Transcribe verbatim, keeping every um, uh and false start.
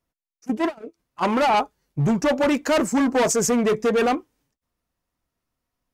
সুতরাং আমরা দুটো পরীক্ষার ফুল প্রসেসিং দেখতে পেলাম।